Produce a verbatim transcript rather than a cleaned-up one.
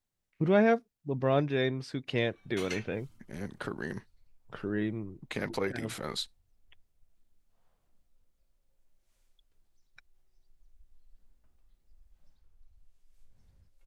Who do I have? LeBron James, who can't do anything. And Kareem Kareem. can't play Yeah. defense.